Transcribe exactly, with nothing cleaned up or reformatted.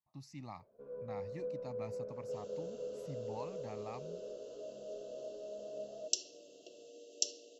sila. Nah, yuk kita bahas satu persatu simbol dalam